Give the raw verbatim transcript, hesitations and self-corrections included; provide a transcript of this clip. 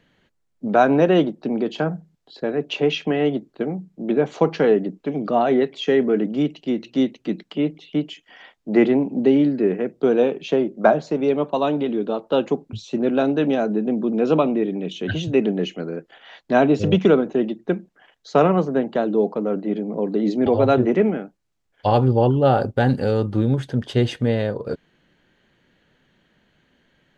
Ben nereye gittim geçen sene? Çeşme'ye gittim. Bir de Foça'ya gittim. Gayet şey böyle git git git git git hiç derin değildi. Hep böyle şey bel seviyeme falan geliyordu. Hatta çok sinirlendim ya dedim bu ne zaman derinleşecek? Hiç derinleşmedi. Neredeyse bir Evet. kilometre gittim. Sana nasıl denk geldi o kadar derin orada? İzmir o kadar Abi derin mi? abi valla ben e, duymuştum Çeşme